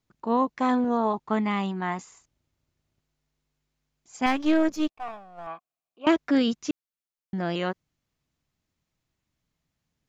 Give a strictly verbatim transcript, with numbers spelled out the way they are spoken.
交換を行います。作業時間は約いちじかんの予定。